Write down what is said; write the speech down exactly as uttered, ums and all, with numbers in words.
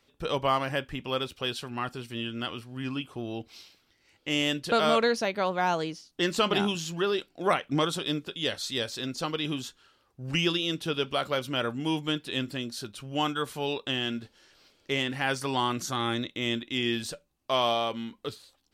Obama had people at his place for Martha's Vineyard, and that was really cool. And but uh, motorcycle rallies. And somebody no. who's really right, motorcycle. Th- yes, yes, and somebody who's really into the Black Lives Matter movement and thinks it's wonderful, and and has the lawn sign and is um